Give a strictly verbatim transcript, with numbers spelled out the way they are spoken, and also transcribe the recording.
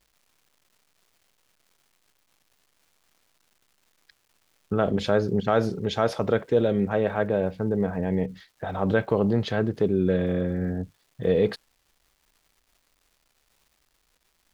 لا، مش عايز مش عايز مش عايز حضرتك تقلق من اي حاجه يا فندم. يعني احنا حضرتك واخدين شهاده ال